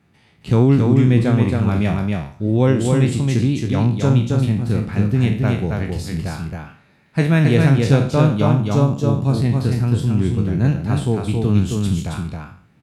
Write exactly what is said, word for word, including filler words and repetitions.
겨울 우유 매장으로 향하며 오월 소매 지출이 영 점 이 퍼센트 반등했다고 밝혔습니다. 하지만 예상치였던 영 점 오 퍼센트 상승률보다는 다소 밑도는 수치입니다.